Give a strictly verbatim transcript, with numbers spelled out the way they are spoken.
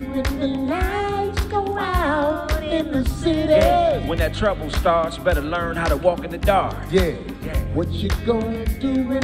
When the lights go out in the city. Yeah. When that trouble starts, better learn how to walk in the dark. Yeah. Yeah. What you gonna do when